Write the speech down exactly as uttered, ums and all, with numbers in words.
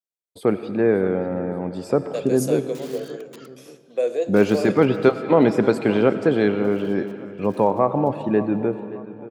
Soit le filet, heu, on dit ça pour Tu appelles filet de ça bœuf? comment toi? Bavette, Bah, je sais toi? pas justement, mais c'est parce que j'ai ja tu sais, j'ai je j'ai j'entends rarement filet de bœuf.